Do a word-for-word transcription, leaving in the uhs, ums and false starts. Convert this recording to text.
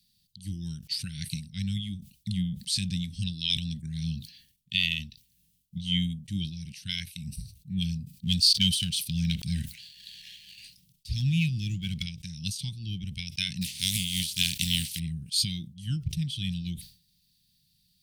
your tracking. I know you you said that you hunt a lot on the ground and you do a lot of tracking when when snow starts flying up there. Tell me a little bit about that. Let's talk a little bit about that and how you use that in your favor. So you're potentially in a low